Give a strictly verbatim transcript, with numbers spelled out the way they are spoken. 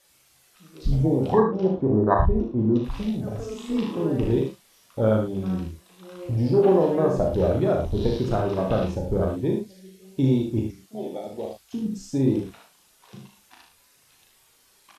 qui vont revenir sur le marché et le prix va s'effondrer. Euh, du jour au lendemain, ça peut arriver, alors peut-être que ça n'arrivera pas, mais ça peut arriver. Et, et du coup, on va avoir toutes ces